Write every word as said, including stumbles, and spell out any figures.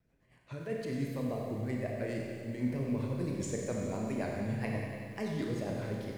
ꯍꯟꯗꯛ ꯆꯍꯤ ꯐꯝꯕꯥꯛ ꯀꯨꯝꯍꯩꯗ ꯑꯩ ꯅꯤꯡꯊꯧ ꯃꯍꯥꯕꯂꯤꯒꯤ ꯁꯛꯇꯝ ꯂꯥꯡꯕ ꯌꯥꯒꯅꯤ ꯍꯥꯏꯅ ꯑꯩꯒꯤ ꯑꯣꯖꯥꯅ ꯍꯥꯏꯈꯤ꯫